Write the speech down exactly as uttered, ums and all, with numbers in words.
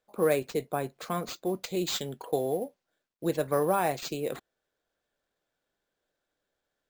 operated by Transportation Corps with a variety of